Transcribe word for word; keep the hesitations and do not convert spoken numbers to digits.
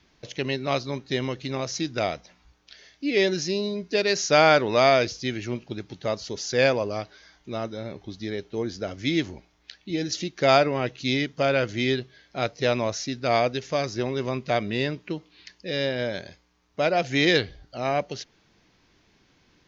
praticamente nós não temos aqui na nossa cidade. E eles interessaram lá, estive junto com o deputado Socella, lá, lá com os diretores da Vivo, e eles ficaram aqui para vir até a nossa cidade e fazer um levantamento é, para ver a possibilidade